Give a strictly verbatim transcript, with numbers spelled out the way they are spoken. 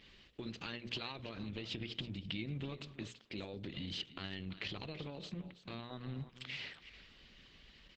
uns allen klar war, in welche Richtung die gehen wird, ist, glaube ich, allen klar da draußen. Ähm,